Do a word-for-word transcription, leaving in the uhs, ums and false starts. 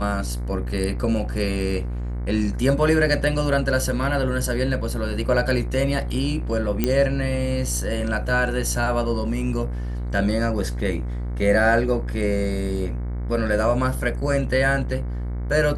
más porque como que el tiempo libre que tengo durante la semana, de lunes a viernes, pues se lo dedico a la calistenia y pues los viernes en la tarde, sábado, domingo, también hago skate, que era algo que, bueno, le daba más frecuente antes, pero